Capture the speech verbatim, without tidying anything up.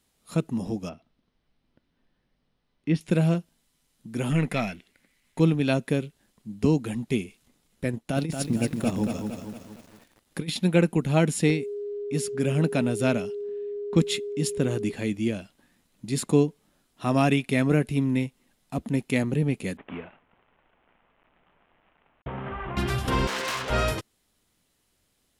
खत्म होगा। इस तरह ग्रहण काल कुल मिलाकर दो घंटे पैंतालीस मिनट का होगा। कृष्णगढ़ कुठार से इस ग्रहण का नजारा कुछ इस तरह दिखाई दिया, जिसको हमारी कैमरा टीम ने अपने कैमरे में कैद किया।